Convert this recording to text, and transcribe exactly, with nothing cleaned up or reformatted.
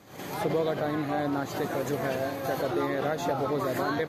सुबह का टाइम है, नाश्ते का जो है क्या कहते हैं रश है बहुत ज़्यादा।